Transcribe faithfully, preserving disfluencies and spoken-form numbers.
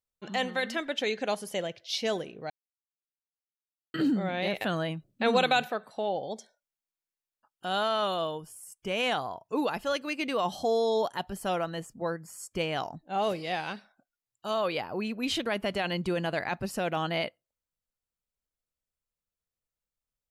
Mm-hmm. And for temperature, you could also say like chilly, right? Right. Definitely. And mm. what about for cold? Oh, stale. Ooh, I feel like we could do a whole episode on this word stale. Oh, yeah. Oh, yeah. We we should write that down and do another episode on it.